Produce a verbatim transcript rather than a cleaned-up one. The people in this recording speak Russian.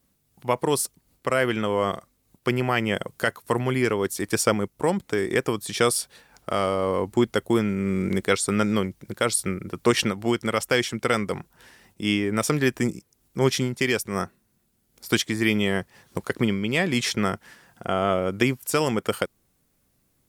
вопрос правильного понимания, как формулировать эти самые промпты, это вот сейчас э, будет такой, мне кажется, на, ну, мне кажется, это точно будет нарастающим трендом. И на самом деле это ну, очень интересно с точки зрения, ну, как минимум, меня лично, э, да и в целом это